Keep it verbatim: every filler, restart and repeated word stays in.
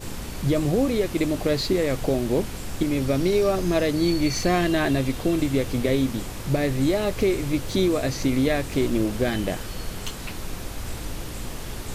Jamhuri ya Kidemokrasia ya Kongo imevamiwa mara nyingi sana na vikundi vya kigaidi, baadhi yake vikiwa asili yake ni Uganda.